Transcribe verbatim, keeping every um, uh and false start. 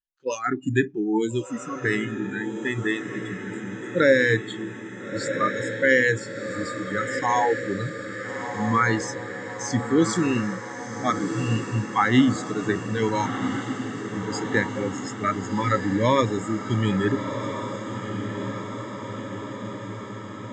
Claro que depois eu fui sabendo, né, entendendo que tinha questão de frete, estradas péssimas, risco de assalto, né, mas se fosse um, sabe, um um país, por exemplo, na Europa, onde você tem aquelas estradas maravilhosas, o caminhoneiro